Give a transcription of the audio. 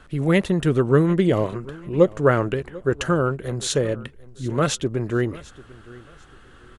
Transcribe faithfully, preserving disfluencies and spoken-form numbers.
He went into the room beyond, looked round it, returned, and said, "You must have been dreaming."